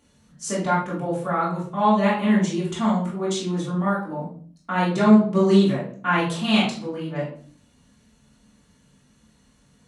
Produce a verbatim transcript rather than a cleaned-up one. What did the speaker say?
said Doctor Bullfrog, with all that energy of tone for which he was remarkable. "I don't believe it. I can't believe it."